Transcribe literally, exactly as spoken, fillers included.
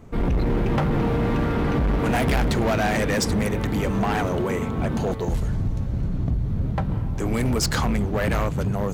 When I got to what I had estimated to be a mile away, I pulled over. The wind was coming right out of the north.